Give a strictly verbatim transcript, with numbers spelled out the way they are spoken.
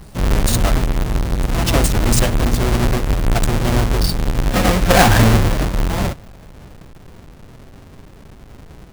chance to reset into a little bit after we've been like this. Yeah.